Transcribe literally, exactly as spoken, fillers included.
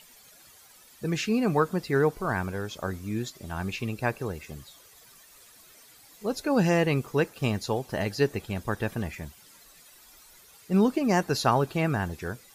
The machine and work material parameters are used in iMachining calculations. Let's go ahead and click Cancel to exit the CAM part definition. In looking at the SolidCAM Manager,